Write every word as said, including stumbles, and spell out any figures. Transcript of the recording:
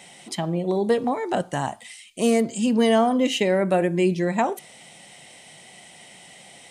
Tell me a little bit more about that. And he went on to share about a major health